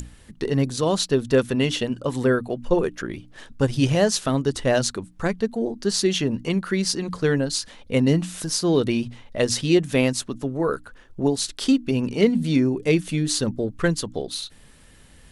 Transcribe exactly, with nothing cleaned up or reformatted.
an exhaustive definition of lyrical poetry, but he has found the task of practical decision increase in clearness and in facility as he advanced with the work, whilst keeping in view a few simple principles.